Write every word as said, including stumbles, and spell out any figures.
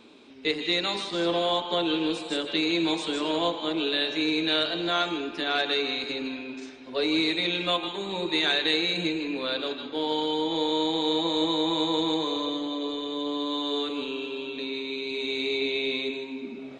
اهدنا الصراط المستقيم صراط الذين أنعمت عليهم غير المغضوب عليهم ولا الضالين.